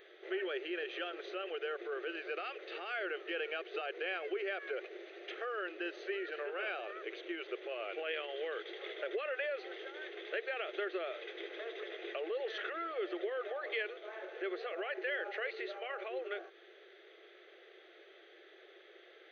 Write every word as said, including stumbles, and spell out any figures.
Speedway, he and his young son were there for a visit. He said, I'm tired of getting upside down. We have to turn this season around. Excuse the pun. Play on words. And what it is, they've got a, there's a, a little screw is the word we're getting. There was something right there. Tracy Smart holding it.